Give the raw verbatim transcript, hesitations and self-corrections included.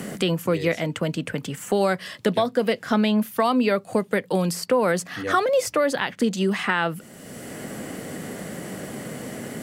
for yes. year-end twenty twenty-four, the bulk yep. of it coming from your corporate-owned stores. Yep. How many stores actually do you have